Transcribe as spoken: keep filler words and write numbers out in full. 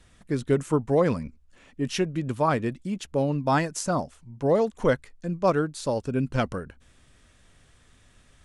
is good for broiling. It should be divided, each bone by itself, broiled quick and buttered, salted, and peppered.